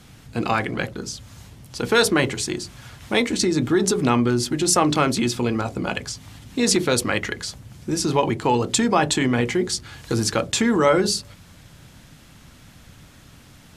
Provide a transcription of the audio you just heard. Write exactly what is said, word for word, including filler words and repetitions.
and eigenvectors. So first, matrices. Matrices are grids of numbers which are sometimes useful in mathematics. Here's your first matrix. This is what we call a two by two matrix because it's got two rows